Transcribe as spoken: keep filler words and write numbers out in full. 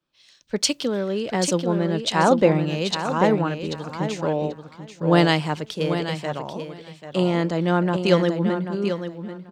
Particularly as a woman of childbearing age, I want to be able to control when I have a kid, if at all. And I know I'm not the only woman who